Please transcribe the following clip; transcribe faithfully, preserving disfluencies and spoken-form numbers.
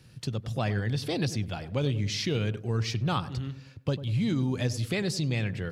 to the player and his fantasy value, whether you should or should not. Mm-hmm. But you, as the fantasy manager,